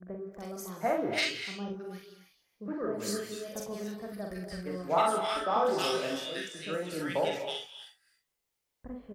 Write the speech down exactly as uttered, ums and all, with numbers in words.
Бен стала мама, а Марии вышло, я такого никогда бы не поняла. It was soluble and easy to drink in both.